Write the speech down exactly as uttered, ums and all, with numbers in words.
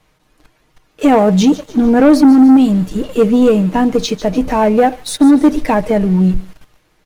E oggi numerosi monumenti e vie in tante città d'Italia sono dedicate a lui.